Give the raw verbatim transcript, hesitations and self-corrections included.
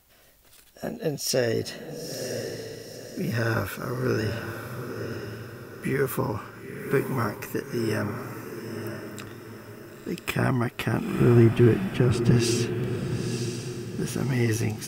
And inside we have a really beautiful bookmark that the um, the camera can't really do it justice. This amazing